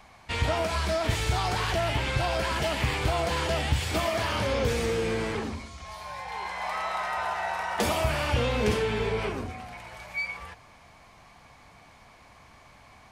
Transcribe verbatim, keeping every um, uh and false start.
Colorado, Colorado, Colorado, Colorado, Colorado, Colorado.